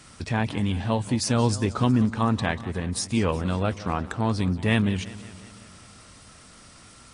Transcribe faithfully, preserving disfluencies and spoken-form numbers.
attack any healthy cells they come in contact with and steal an electron, causing damage.